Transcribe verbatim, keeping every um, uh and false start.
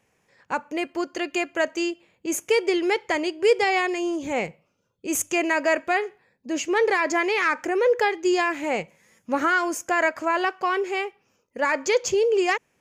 अपने पुत्र के प्रति इसके दिल में तनिक भी दया नहीं है। इसके नगर पर दुश्मन राजा ने आक्रमण कर दिया है। वहाँ उसका रखवाला कौन है? राज्य छीन लिया